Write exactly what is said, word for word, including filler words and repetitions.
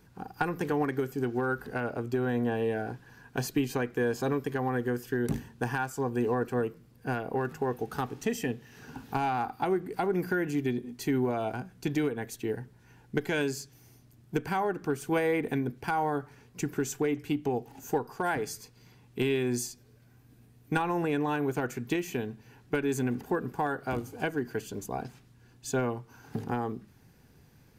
I don't think I want to go through the work uh, of doing a, uh, a speech like this. I don't think I want to go through the hassle of the oratory, uh, oratorical competition. Uh, I would I would encourage you to to uh, to do it next year, because the power to persuade and the power to persuade people for Christ is not only in line with our tradition, but is an important part of every Christian's life. So. Um,